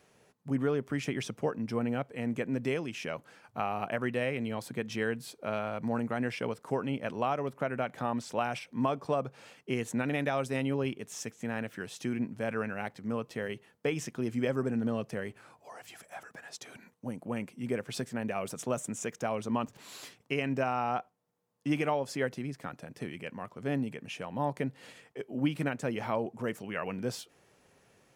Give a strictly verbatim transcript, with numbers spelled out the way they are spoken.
We'd really appreciate your support in joining up and getting the daily show uh, every day. And you also get Jared's uh, Morning Grinder show with Courtney at louderwithcrowder.com slash mug club. It's ninety-nine dollars annually. It's sixty-nine dollars if you're a student, veteran, or active military. Basically, if you've ever been in the military or if you've ever been a student, wink, wink, you get it for sixty-nine dollars. That's less than six dollars a month. And uh, you get all of C R T V's content, too. You get Mark Levin, you get Michelle Malkin. We cannot tell you how grateful we are when this